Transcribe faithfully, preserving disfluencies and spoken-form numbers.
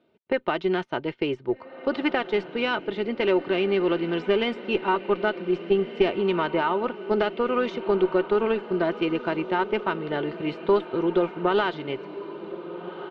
pe pagina sa de Facebook. Potrivit acestuia, președintele Ucrainei Volodymyr Zelensky a acordat distincția Inima de Aur fondatorului și conducătorului Fundației de Caritate Familia lui Hristos, Rudolf Balajineț.